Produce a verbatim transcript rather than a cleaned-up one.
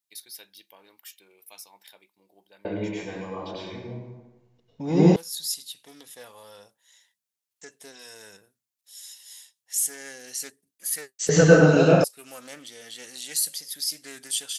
Est-ce que ça te dit par exemple que je te fasse rentrer avec mon groupe d'amis? Amis, tu viens de me voir dessus. Oui, pas de souci, tu peux me faire euh, cette, euh, ce- cette, cette, cette abonnement-là parce que moi-même j'ai j'ai- j'ai ce petit souci de, de chercher